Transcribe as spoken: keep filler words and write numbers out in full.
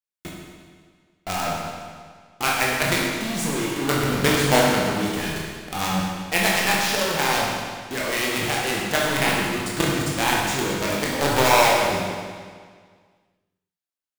Uh, I, I think easily it would have been the biggest moment of the weekend. Um, and, that, and that show had, you know, it, it, had, it definitely had its good and its bad to it, but I think overall,